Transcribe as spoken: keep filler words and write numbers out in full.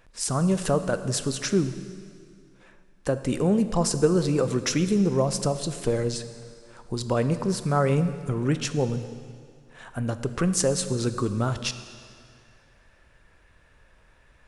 Sonia felt that this was true, that the only possibility of retrieving the Rostovs' affairs was by Nicholas marrying a rich woman, and that the princess was a good match.